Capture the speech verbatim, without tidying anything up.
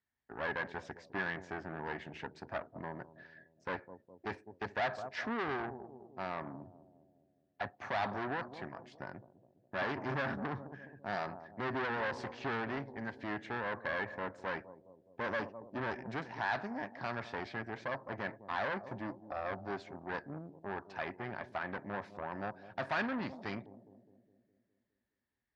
right? At just experiences and relationships at that moment. So if if that's true, um, I probably work too much then, right? You know, um, maybe a little security in the future. Okay, so it's like, but like, you know, just having that conversation with yourself. Again, I like to do all this written or typing. I find it more formal. I find when you think